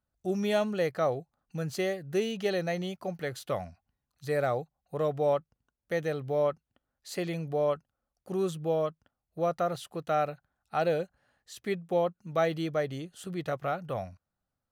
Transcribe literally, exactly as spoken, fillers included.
"उमियाम लेकआव मोनसे दै गेलेनायनि कम्प्लेक्स दं, जेराव robot, pedal-boat, ceiling boat, cruise boat, water scooter आरो स्पीडब'ट बायदि बायदि सुबिदाफ्रा दं।"